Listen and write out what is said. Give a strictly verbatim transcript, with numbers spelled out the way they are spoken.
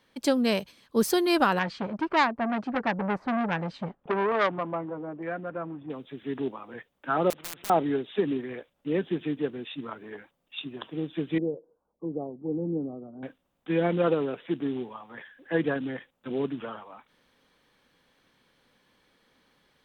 အကျုံနဲ့ဟိုဆွေးနွေးပါလားရှင်အဓိကတမန်ကြီးဘက်ကဘယ်လိုဆွေးနွေးပါလဲရှင်ကျွန်တော်တို့ကမှန်မှန်ကန်ကန်တရားမျှတမှုရှိအောင်စစ်ဆေးဖို့ပါပဲဒါကတော့စပြီးစစ်နေတဲ့ရဲစစ်ဆေးချက်ပဲရှိပါတယ်ရှိတယ်သူတို့စစ်ဆေးတဲ့ဥစ္စာကိုပုံလုံးမြင်လာတာနဲ့တရားမျှတတာစစ်ပေးဖို့ပါပဲအဲ့ဒီတိုင်းပဲသဘောတူထားတာပါ